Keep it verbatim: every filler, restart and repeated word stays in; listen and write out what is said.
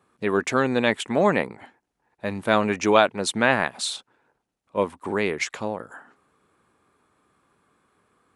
They returned the next morning and found a gelatinous mass of grayish color.